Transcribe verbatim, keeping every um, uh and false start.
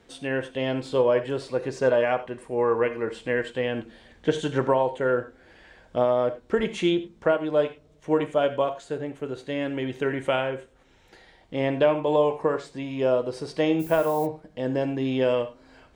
snare stand, so I just, like I said, I opted for a regular snare stand, just a Gibraltar. Uh, pretty cheap, probably like forty-five bucks I think for the stand, maybe thirty-five. And down below, of course, the uh, the sustain pedal, and then the uh,